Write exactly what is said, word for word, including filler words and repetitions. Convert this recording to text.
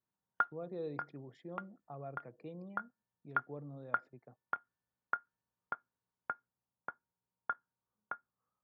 Su área de distribución abarca Kenia y el Cuerno de África.